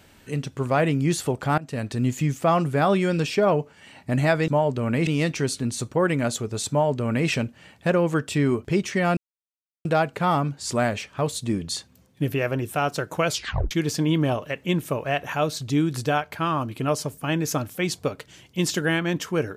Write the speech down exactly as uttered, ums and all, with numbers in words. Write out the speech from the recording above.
into providing useful content. And if you found value in the show and have a small donation, any interest in supporting us with a small donation, head over to patreon.com slash housedudes. And if you have any thoughts or questions, shoot us an email at info at housedudes dot com. You can also find us on Facebook, Instagram, and Twitter